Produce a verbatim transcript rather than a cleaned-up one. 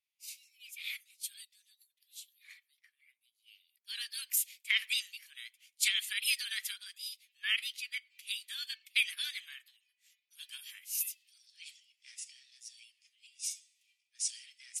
چیز هم شاید دو دو دو دوشی هم میکنن دیگه. پارادوکس تقدیم میکند جعفری دولت آبادی، مردی که به پیدا و پنهان مردم آگاه هست.